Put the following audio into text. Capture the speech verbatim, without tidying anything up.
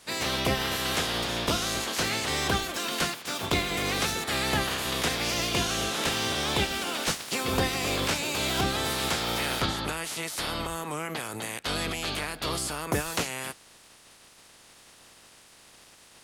머물면 내 의미가 또 선명해.